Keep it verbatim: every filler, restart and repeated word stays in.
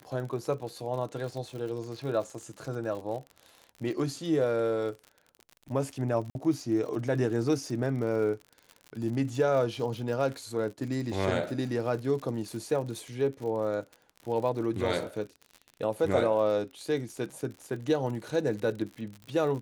problème comme ça pour se rendre intéressant sur les réseaux sociaux. Alors ça, c'est très énervant. Mais aussi, euh, moi, ce qui m'énerve beaucoup, c'est au-delà des réseaux, c'est même euh, les médias g- en général, que ce soit la télé, les chaînes Ouais, télé, les radios, comme ils se servent de sujets pour, euh, pour avoir de l'audience, en ouais, fait. Et en fait, ouais, alors, euh, tu sais, cette, cette, cette guerre en Ukraine, elle date depuis bien, long-